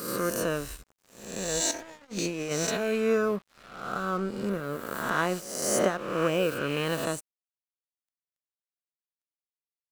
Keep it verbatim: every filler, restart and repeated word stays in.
sort of see and tell you, um, you know, I've stepped away from manifesting